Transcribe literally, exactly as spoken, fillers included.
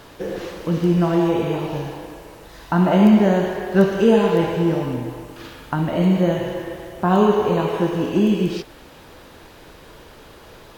und die neue Erde. Am Ende wird er regieren. Am Ende baut er für die Ewigkeit